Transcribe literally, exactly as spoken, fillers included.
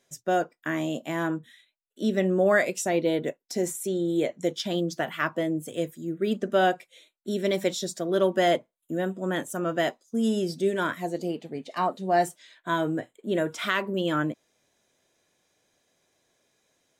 this book. I am even more excited to see the change that happens if you read the book, even if it's just a little bit, you implement some of it. Please do not hesitate to reach out to us. Um, you know, tag me on